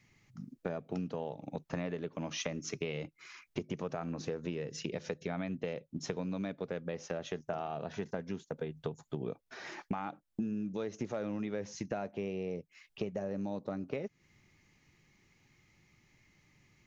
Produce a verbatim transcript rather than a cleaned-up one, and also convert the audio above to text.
per appunto ottenere delle conoscenze che, che ti potranno servire. Sì, effettivamente secondo me potrebbe essere la scelta, la scelta giusta per il tuo futuro. Ma mh, vorresti fare un'università che, che è da remoto anche?